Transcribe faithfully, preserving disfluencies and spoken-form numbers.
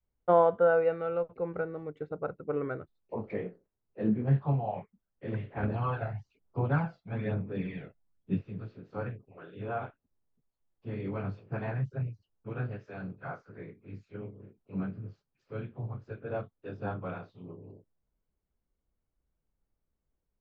No, todavía no lo comprendo mucho esa parte, por lo menos. Ok. El B I M es como el escaneo de las estructuras mediante distintos sensores como el LIDAR, que, bueno, se escanean estas estructuras, ya sean casas, edificios, monumentos históricos, etcétera, ya sean para su